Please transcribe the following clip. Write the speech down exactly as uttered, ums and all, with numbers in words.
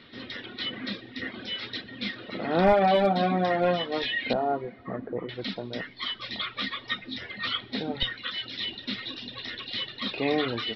Oh my god, it's not going to overcome it. God. Game is